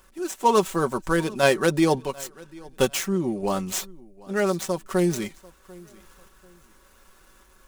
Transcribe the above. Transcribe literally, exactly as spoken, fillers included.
He was full of fervor, prayed at night, read the old books, the true ones, and read himself crazy.